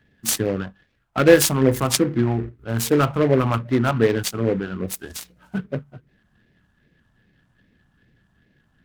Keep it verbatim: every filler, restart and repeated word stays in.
Adesso non lo faccio più, eh, se la trovo la mattina bene, se no va bene lo stesso.